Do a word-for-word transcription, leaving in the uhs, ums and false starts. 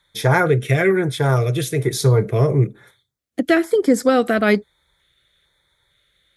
child and carer and child. I just think it's so important. I think as well that I